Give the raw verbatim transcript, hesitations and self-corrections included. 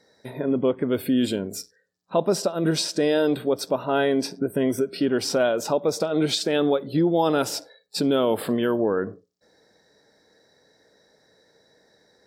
in the book of Ephesians. Help us to understand what's behind the things that Peter says. Help us to understand what you want us to know from your word.